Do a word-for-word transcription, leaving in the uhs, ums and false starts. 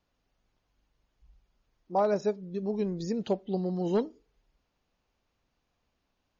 Maalesef bugün bizim toplumumuzun